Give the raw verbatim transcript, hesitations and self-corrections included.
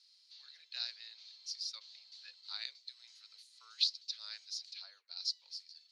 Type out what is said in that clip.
we're going to dive into something that I am doing for the first time this entire basketball season.